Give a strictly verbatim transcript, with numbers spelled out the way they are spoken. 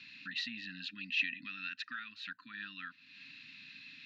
every season is wing shooting, whether that's grouse or quail or